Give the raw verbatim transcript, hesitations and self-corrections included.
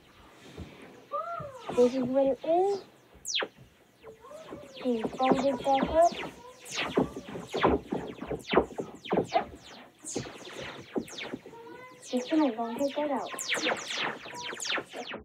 This is what it is. Okay, fold it back up. Just gonna go and take that out.